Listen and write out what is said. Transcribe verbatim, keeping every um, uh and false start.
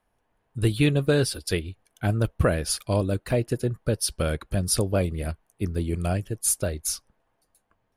The university and the press are located in Pittsburgh, Pennsylvania, in the United States.